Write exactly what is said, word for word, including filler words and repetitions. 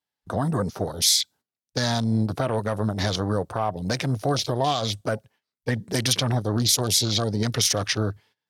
going to enforce, then the federal government has a real problem. They can enforce their laws, but they, they just don't have the resources or the infrastructure